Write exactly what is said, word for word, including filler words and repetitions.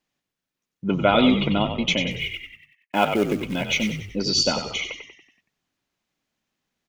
The value cannot be changed after the connection is established.